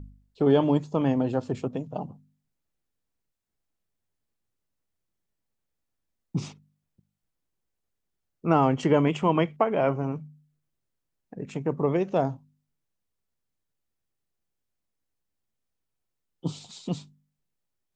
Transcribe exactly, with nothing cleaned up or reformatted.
Que eu ia muito também, mas já fechou tentando. Não, antigamente mamãe que pagava, né? Aí tinha que aproveitar.